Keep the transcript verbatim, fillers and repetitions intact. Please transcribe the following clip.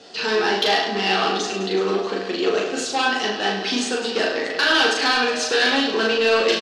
Time I get mail, I'm just going to do a little quick video like this one and then piece them together. I don't know, it's kind of an experiment. Let me know if